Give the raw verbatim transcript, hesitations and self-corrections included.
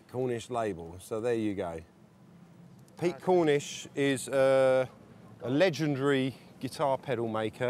Cornish label. So there you go. Pete Cornish is uh, a legendary guitar pedal maker.